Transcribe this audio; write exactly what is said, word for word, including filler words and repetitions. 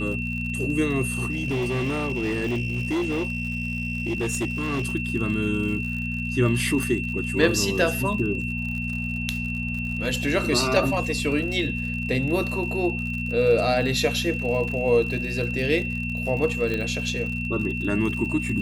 euh, trouver un fruit dans un arbre et aller le goûter, genre, et bah c'est pas un truc qui va me qui va me chauffer, quoi, tu vois. Même si t'as faim. Que... Bah, je te jure que bah... si t'as faim, t'es sur une île, t'as une noix de coco euh, à aller chercher pour, pour te désaltérer, crois-moi, tu vas aller la chercher. Hein. Ouais, mais la noix de coco, tu